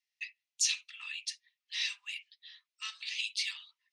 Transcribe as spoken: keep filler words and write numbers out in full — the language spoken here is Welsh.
Tabloid, nhywyn, amhleidiol,